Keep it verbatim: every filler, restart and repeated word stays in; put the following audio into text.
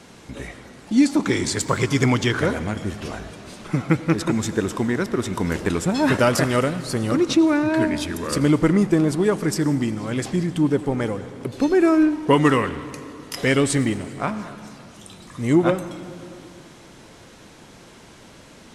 ¿Y esto qué es? ¿Espagueti de molleja? Calamar virtual. Es como si te los comieras, pero sin comértelos. Ah. ¿Qué tal, señora? Señor. Konnichiwa. Konnichiwa. Si me lo permiten, les voy a ofrecer un vino, el espíritu de Pomerol. Pomerol. Pomerol. Pero sin vino. Ah. Ni uva. Ah.